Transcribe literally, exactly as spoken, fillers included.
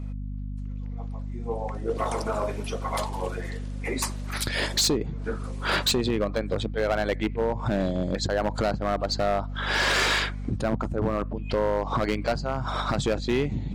Y otra jornada de mucho trabajo de Ace. Sí, sí, sí, contento. Siempre que gana el equipo, eh, sabíamos que la semana pasada teníamos que hacer bueno el punto aquí en casa, ha sido así.